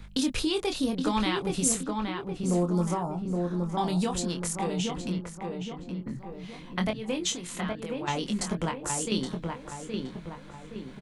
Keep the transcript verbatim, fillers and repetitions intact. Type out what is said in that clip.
It appeared that he had gone out with his gone out with his Lord Levant, Lord Levant on a yachting excursion, excursion, and they eventually found their way into the Black Sea.